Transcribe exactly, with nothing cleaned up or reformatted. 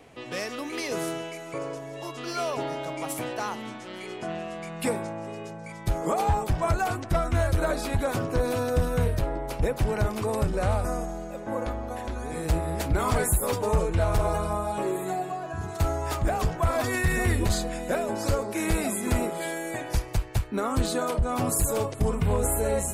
Belo mesmo, o blog capacitado. Que? Oh, palanca negra gigante, é por Angola, é por Angola. É, não é só bola, é o país, é o croquis. Não jogam só por vocês.